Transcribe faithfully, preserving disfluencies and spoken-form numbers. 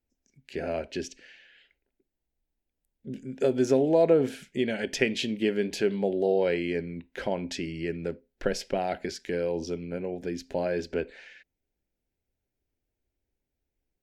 God, just there's a lot of, you know, attention given to Malloy and Conti and the Pressparkus girls and, and all these players, but